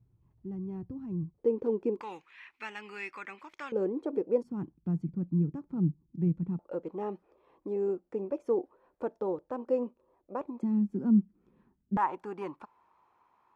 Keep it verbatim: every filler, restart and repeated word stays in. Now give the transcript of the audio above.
là nhà tu hành tinh thông kim cổ và là người có đóng góp to lớn trong việc biên soạn và dịch thuật nhiều tác phẩm về Phật học ở Việt Nam như Kinh Bách Dụ, Phật Tổ Tam Kinh, Bát Cha Giữ Âm, Đại Từ điển Phật.